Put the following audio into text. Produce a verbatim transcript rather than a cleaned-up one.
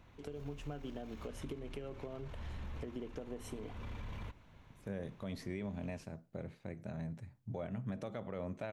director es mucho más dinámico, así que me quedo con el director de cine. Sí, coincidimos en esa perfectamente. Bueno, me toca preguntar.